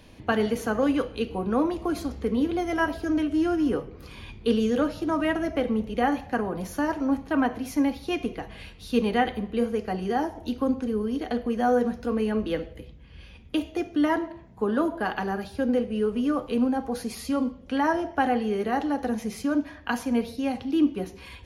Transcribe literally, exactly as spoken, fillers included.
para el desarrollo económico y sostenible de la región del Biobío. El hidrógeno verde permitirá descarbonizar nuestra matriz energética, generar empleos de calidad y contribuir al cuidado de nuestro medio ambiente. Este plan coloca a la región del Biobío en una posición clave para liderar la transición hacia energías limpias